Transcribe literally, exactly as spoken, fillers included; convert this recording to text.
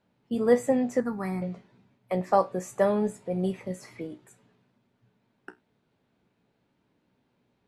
He listened to the wind and felt the stones beneath his feet.